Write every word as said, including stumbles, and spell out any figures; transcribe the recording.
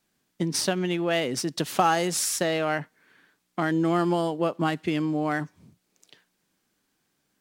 in so many ways. It defies, say, our, our normal, what might be a more